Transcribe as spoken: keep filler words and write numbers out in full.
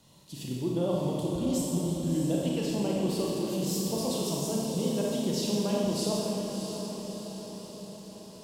qui fait le bonheur de l'entreprise. L'application Microsoft Office trois cent soixante-cinq est l'application Microsoft